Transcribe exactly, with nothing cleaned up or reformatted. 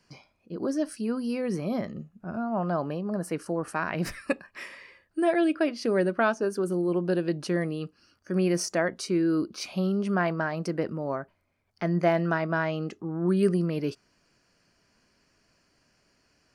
it was a few years in. I don't know, maybe I'm going to say four or five. I'm not really quite sure. The process was a little bit of a journey for me to start to change my mind a bit more. And then my mind really made a